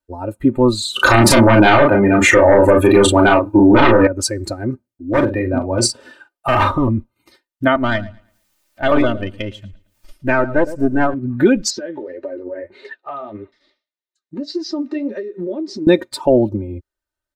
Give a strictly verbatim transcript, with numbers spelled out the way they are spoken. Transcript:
A lot of people's content went out. I mean, I'm sure all of our videos went out literally at the same time. What a day that was. Um, Not mine. I was on vacation. Now, that's the now good segue, by the way. Um, this is something, once Nick told me